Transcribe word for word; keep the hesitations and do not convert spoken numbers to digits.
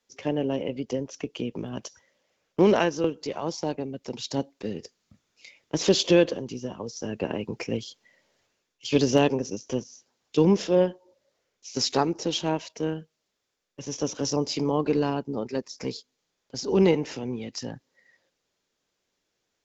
keinerlei Evidenz gegeben hat. Nun also die Aussage mit dem Stadtbild. Was verstört an dieser Aussage eigentlich? Ich würde sagen, es ist das Dumpfe, es ist das Stammtischhafte, es ist das Ressentiment geladen und letztlich das Uninformierte.